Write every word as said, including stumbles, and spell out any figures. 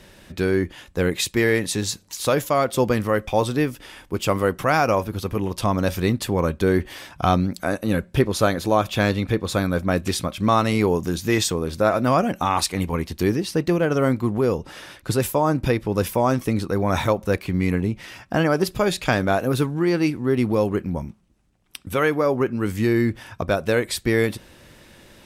do, their experiences. So far, it's all been very positive, which I'm very proud of because I put a lot of time and effort into what I do. Um, you know, people saying it's life-changing, people saying they've made this much money or there's this or there's that. No, I don't ask anybody to do this. They do it out of their own goodwill because they find people, they find things that they want to help their community. And anyway, this post came out and it was a really, really well-written one. Very well-written review about their experience.